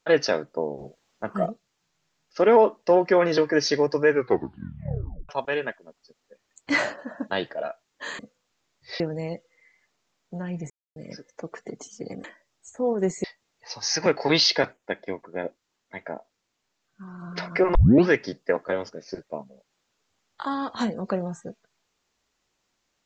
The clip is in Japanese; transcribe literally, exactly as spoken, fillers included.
れちゃうと、なんか、はい。それを東京に上京で仕事で出た時に食べれなくなっちゃって、ないから。よね。ないですね。そ太くて縮れない。そうですよ。そう、すごい恋しかった記憶が、なんか、東京あの大関ってわかりますかね、スーパーの。あ。ああ、はい、わかります。